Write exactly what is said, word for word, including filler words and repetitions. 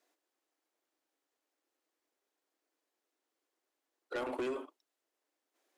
Tranquilo.